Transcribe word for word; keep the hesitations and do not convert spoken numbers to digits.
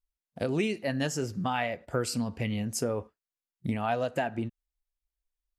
At least, and this is my personal opinion, so, you know, I let that be